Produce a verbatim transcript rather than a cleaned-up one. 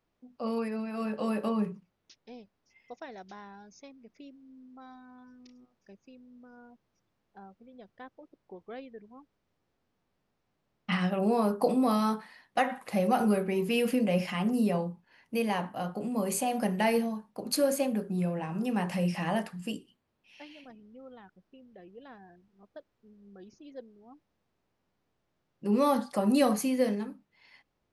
Ôi ôi ôi ôi ôi. Ê, có phải là bà xem cái phim ờ, cái phim ờ, ờ, cái gì nhỉ, ca phẫu thuật của Grey rồi đúng không? À đúng rồi, cũng ờ, bắt thấy mọi người review phim đấy khá nhiều nên là ờ, cũng mới xem gần đây thôi, cũng chưa xem được nhiều lắm nhưng mà thấy khá là thú vị. Ê, nhưng mà hình như là cái phim đấy là nó tận mấy season đúng không? Đúng rồi, có nhiều season lắm.